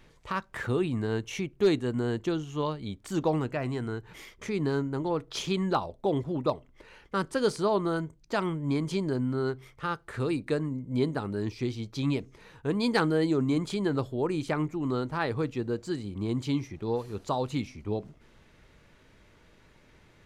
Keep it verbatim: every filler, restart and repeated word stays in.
它可以呢去对着呢，就是说以志工的概念呢，去呢能够亲老共互动。那这个时候呢，让年轻人呢，他可以跟年长的人学习经验，而年长的人有年轻人的活力相助呢，他也会觉得自己年轻许多，有朝气许多。